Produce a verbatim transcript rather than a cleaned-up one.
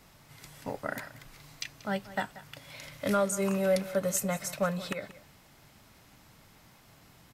four, like that. And I'll zoom you in for this next one here.